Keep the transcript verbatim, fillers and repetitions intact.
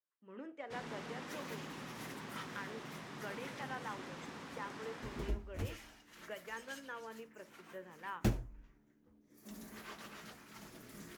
म्हणून त्याला गजाचं रूप आणि गणेशाला लावलं, त्यामुळे तो देव गणेश गजानन नावाने प्रसिद्ध झाला.